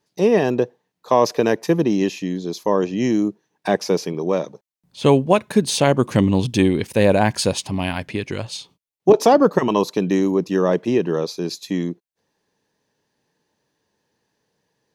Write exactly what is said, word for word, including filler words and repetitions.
and cause connectivity issues as far as you accessing the web. So what could cybercriminals do if they had access to my I P address? What cybercriminals can do with your I P address is to